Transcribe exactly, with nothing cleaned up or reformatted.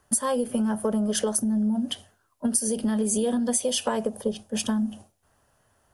Zeigefinger vor den geschlossenen Mund, um zu signalisieren, dass hier Schweigepflicht bestand.